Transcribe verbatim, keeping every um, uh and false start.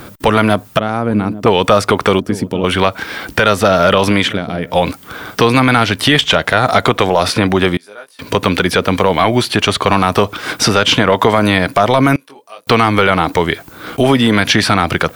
Podľa mňa práve nad tou otázkou, ktorú ty si položila, teraz rozmýšľa aj on. To znamená, že tiež čaká, ako to vlastne bude vyzerať po tom tridsiateho prvého auguste, čo skoro na to sa začne rokovanie parlamentu a to nám veľa nápovie. Uvidíme, či sa napríklad